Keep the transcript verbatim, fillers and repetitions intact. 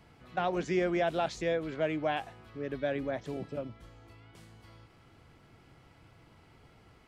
That was the year we had last year. It was very wet. We had a very wet autumn.